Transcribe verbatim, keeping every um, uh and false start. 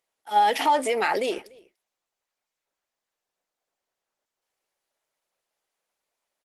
呃，超级玛丽。